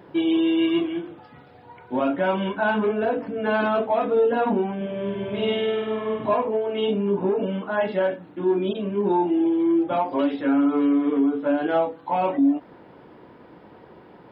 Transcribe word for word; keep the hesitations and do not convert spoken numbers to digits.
وكم أهلكنا قبلهم من قرن هم أشد منهم بطشا فنقبوا